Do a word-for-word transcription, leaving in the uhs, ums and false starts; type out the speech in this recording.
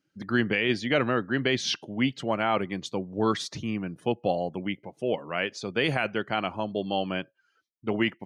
the Green Bay's, you got to remember, Green Bay squeaked one out against the worst team in football the week before, right? So they had their kind of humble moment the week